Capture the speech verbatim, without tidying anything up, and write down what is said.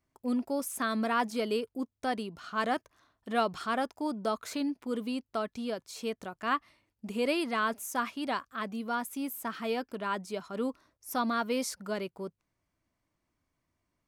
उनको साम्राज्यले उत्तरी भारत र भारतको दक्षिणपूर्वी तटीय क्षेत्रका धेरै राजशाही र आदिवासी सहायक राज्यहरू समावेश गरेको।